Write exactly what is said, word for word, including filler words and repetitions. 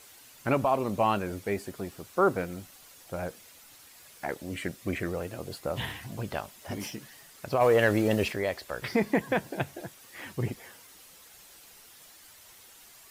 I know bottled and bond is basically for bourbon, but I, we should we should really know this stuff. We don't. That's, that's why we interview industry experts. we